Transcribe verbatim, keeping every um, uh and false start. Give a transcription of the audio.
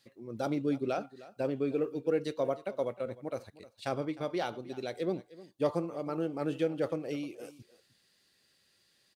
দামি বইগুলা দামি বইগুলোর উপরের যে কভারটা কভারটা অনেক মোটা থাকে, স্বাভাবিকভাবেই আগুন যদি লাগে এবং যখন মানুষ মানুষজন যখন এই